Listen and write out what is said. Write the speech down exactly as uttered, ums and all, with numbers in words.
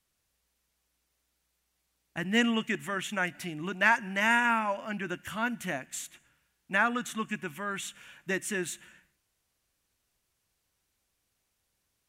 And then look at verse nineteen. Look, not now under the context. Now let's look at the verse that says,